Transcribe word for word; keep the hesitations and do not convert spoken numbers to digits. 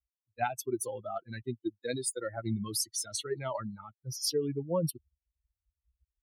That's what it's all about. And I think the dentists that are having the most success right now are not necessarily the ones with